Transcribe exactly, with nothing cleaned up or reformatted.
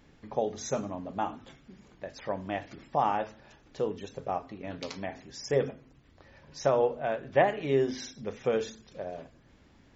called the Sermon on the Mount. That's from Matthew five till just about the end of Matthew seven. So uh, that is the first uh,